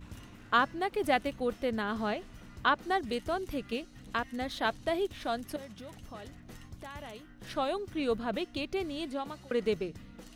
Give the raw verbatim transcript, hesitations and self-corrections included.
আপনাকে যাতে করতে না হয়, আপনার বেতন থেকে আপনার সাপ্তাহিক সঞ্চয়ের যোগফল তারাই স্বয়ংক্রিয়ভাবে কেটে নিয়ে জমা করে দেবে।